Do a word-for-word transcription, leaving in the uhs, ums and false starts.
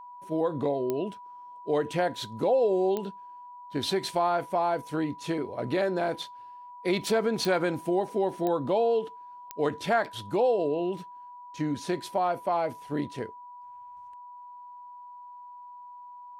for GOLD or text GOLD to six five five three two. Again, that's eight seven seven, four four four, GOLD or text GOLD to six five five three two.